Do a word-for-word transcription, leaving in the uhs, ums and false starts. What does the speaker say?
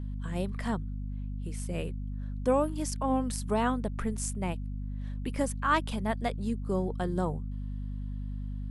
"I am come," he said, throwing his arms round the prince's neck, "because I cannot let you go alone."